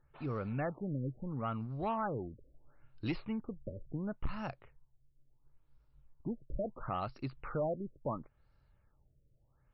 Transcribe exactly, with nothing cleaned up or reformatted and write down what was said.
your imagination run wild, listening to Best in the Pack. This podcast is proudly sponsored